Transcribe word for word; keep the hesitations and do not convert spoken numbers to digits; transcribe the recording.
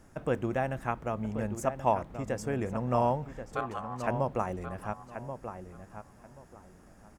เปิดดูได้นะครับเรามีเงินซัพพอร์ตที่จะช่วยเหลือน้องๆชั้นม.ปลายเลยนะครับชั้นม.ปลายเลยนะครับ